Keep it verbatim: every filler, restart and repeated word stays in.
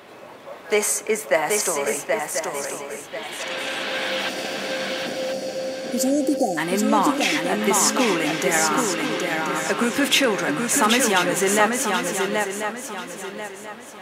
This is their this story. Is their story. And in March, at this school in Deraa, a group of children, some as young as eleven,